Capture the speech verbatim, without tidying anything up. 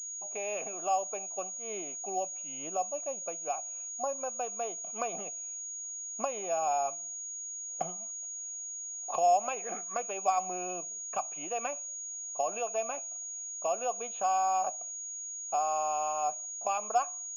โอเคเราเป็นคนที่กลัวผีเราไม่ค่อยไปอยากไม่ไม่ไม่ไม่ไม่ไม่อ่าขอไม่ไม่ไปวางมือขับผีได้ไหมขอเลือกได้ไหมขอเลือกวิชาอ่าความรัก